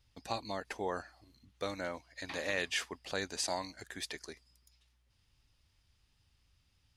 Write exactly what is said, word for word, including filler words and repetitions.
On the Pop Mart tour, Bono and The Edge would play the song acoustically.